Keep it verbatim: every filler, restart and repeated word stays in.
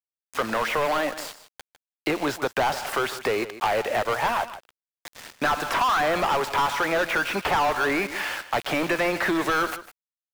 from North Shore Alliance. It was the best first date I had ever had. Now, at the time, I was pastoring at a church in Calgary. I came to Vancouver